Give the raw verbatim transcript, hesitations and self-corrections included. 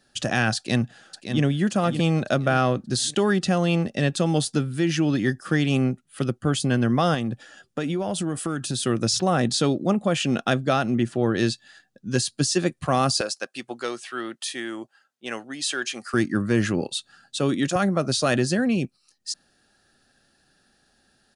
to ask. And, and you know, you're talking you know, about the storytelling, and it's almost the visual that you're creating for the person in their mind, but you also referred to sort of the slide. So one question I've gotten before is the specific process that people go through to, you know, research and create your visuals. So you're talking about the slide. Is there any